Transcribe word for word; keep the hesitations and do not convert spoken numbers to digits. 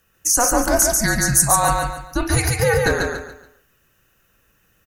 several guest appearances on The Pink Panther.